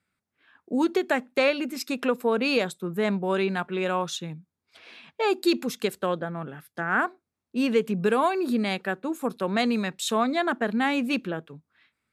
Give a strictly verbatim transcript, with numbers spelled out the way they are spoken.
Ούτε τα τέλη της κυκλοφορίας του δεν μπορεί να πληρώσει. Εκεί που σκεφτόταν όλα αυτά, είδε την πρώην γυναίκα του φορτωμένη με ψώνια να περνάει δίπλα του